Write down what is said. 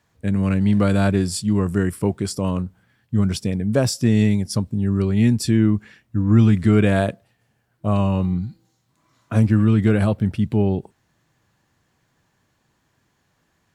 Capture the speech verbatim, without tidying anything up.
And what I mean by that is you are very focused on, you understand investing. It's something you're really into. You're really good at, um, I think you're really good at helping people